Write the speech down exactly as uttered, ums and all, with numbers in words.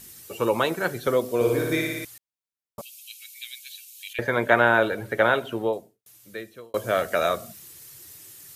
solo Minecraft y solo Call of Duty. En el canal, en este canal subo, de hecho, o sea, cada